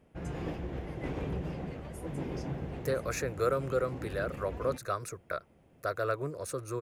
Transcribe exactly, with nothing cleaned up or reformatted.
ते अशें गरम गरम पिल्यार रोखडोच घाम सुट्टा, ताका लागून असो जोक